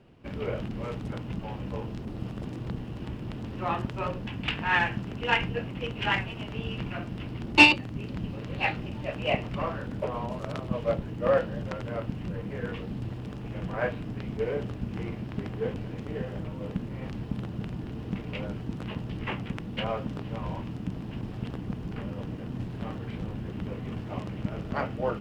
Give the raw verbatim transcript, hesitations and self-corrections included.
From, uh, would you like to look to see if you like any of these from these people you haven't picked up yet? Garner, no, I don't know about the Gardner, I know they're here, but them rice would be good, beans would be good to here, I know what it can. But now it's gone. I don't know if it's conversation, I don't think they'll get coffee. I'm working.